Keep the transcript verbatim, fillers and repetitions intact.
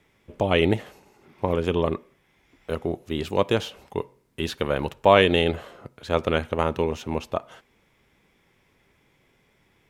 paini. Mä olin silloin joku viisivuotias, kun iskä vei mut painiin. Sieltä on ehkä vähän tullut semmoista